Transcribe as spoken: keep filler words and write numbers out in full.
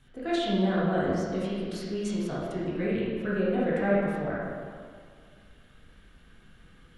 The question now was if he could squeeze himself through the grating, for he had never tried before.